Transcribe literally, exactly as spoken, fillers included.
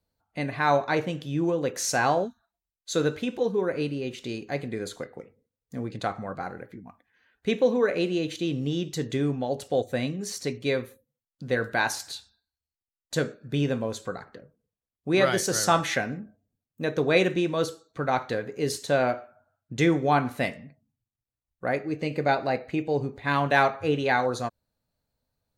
and how I think you will excel. So the people who are A D H D, I can do this quickly, and we can talk more about it if you want. People who are A D H D need to do multiple things to give their best to be the most productive. We have right, this assumption right, right. that the way to be most productive is to do one thing, right? We think about like people who pound out eighty hours on